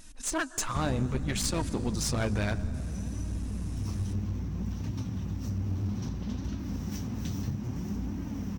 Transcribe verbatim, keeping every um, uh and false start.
It's not time, but yourself that will decide that.